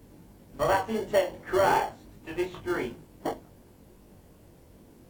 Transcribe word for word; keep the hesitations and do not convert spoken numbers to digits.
Well, that sent Christ to this street.